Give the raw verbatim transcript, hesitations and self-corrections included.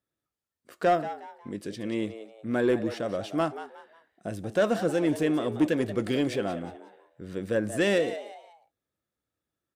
הפקר, מצד שני מלא בושה ואשמה. אז בתווך הזה נמצאים מרבית המתבגרים שלנו, ו- ועל זה